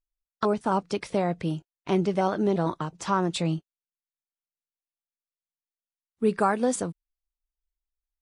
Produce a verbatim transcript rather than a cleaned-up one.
orthoptic therapy, and developmental optometry. Regardless of